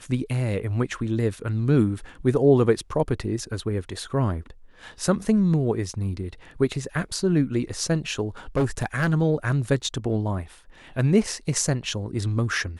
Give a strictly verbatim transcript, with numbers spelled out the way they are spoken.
the air in which we live and move with all of its properties as we have described. Something more is needed, which is absolutely essential both to animal and vegetable life, and this essential is motion.